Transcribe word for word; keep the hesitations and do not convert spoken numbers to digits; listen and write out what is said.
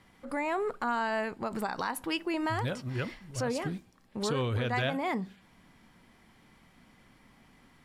program. Uh, what was that? Last week we met. Yep. yep. Last so yeah, week. we're, so we're diving that, in.